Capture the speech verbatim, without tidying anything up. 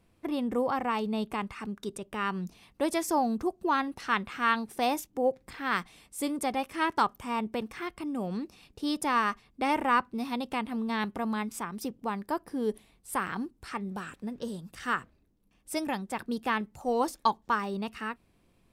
เรียนรู้อะไรในการทำกิจกรรมโดยจะส่งทุกวันผ่านทาง Facebook ค่ะซึ่งจะได้ค่าตอบแทนเป็นค่าขนมที่จะได้รับนะคะในการทำงานประมาณสามสิบวันก็คือ สามพัน บาทนั่นเองค่ะซึ่งหลังจากมีการโพสต์ออกไปนะคะ